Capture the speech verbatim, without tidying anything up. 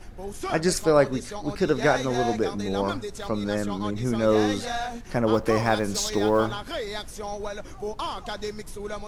I just feel like we we could have gotten a little bit more from them. I mean, who knows kind of what they had in store.